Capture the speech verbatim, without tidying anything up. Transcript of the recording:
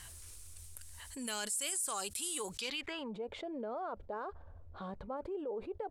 નર્સે સોયથી યોગ્ય રીતે ઇન્જેક્શન ન આપતા હાથમાંથી લોહી